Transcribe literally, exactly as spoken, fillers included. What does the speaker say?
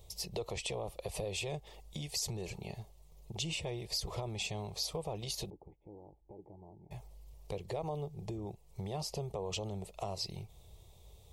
do kościoła w Efezie i w Smyrnie. Dzisiaj wsłuchamy się w słowa listu do kościoła w Pergamonie. Pergamon był miastem położonym w Azji.